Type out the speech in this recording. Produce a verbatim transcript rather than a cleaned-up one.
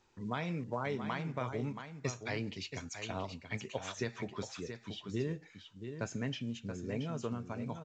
Mein Why, mein Warum ist eigentlich ganz klar und eigentlich auch sehr fokussiert. Ich will, dass Menschen nicht nur länger, sondern vor allem auch